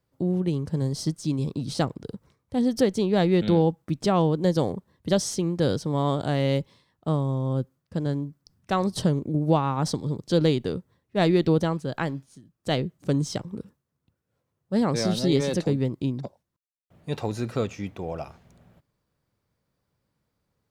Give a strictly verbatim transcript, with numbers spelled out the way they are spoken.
屋龄可能十几年以上的，但是最近越来越多比较那种比较新的什么诶呃可能刚成屋啊什么什么这类的，越来越多这样子的案子在分享了。我想是不是也是这个原因？因为投资客居多啦。